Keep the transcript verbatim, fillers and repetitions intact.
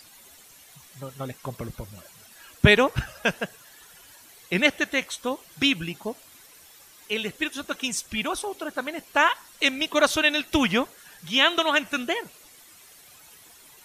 no, no les compro los postmodernos. Pero en este texto bíblico, el Espíritu Santo que inspiró a esos autores también está en mi corazón, en el tuyo, guiándonos a entender.